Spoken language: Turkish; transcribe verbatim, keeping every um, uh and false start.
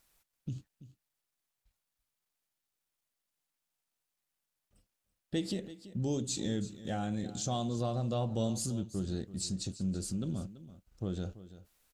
Peki bu e, yani şu anda zaten daha bağımsız bir proje için çekimdesin değil mi? Proje.